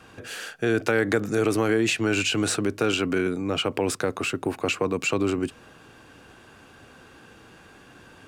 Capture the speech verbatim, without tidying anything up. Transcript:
Tak jak rozmawialiśmy, życzymy sobie też, żeby nasza polska koszykówka szła do przodu, żeby